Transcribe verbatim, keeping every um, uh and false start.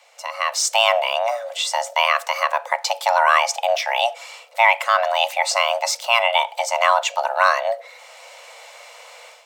to have standing, which says they have to have a particularized injury. Very commonly, if you're saying this candidate is ineligible to run,